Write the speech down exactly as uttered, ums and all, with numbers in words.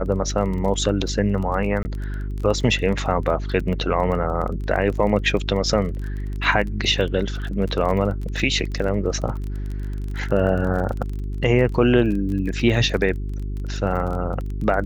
ده مثلا ما اوصل لسن معين خلاص مش هينفع بقى في خدمة العملاء. انت عارف عمرك شفت مثلا حاج شغال في خدمة العملاء؟ مفيش الكلام ده صح. فهي كل اللي فيها شباب، فبعد